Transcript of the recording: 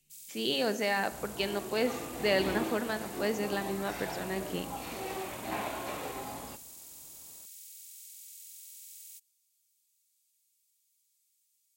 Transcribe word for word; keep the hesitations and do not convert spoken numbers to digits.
Sí, o sea, porque no puedes, de alguna forma no puedes ser la misma persona que...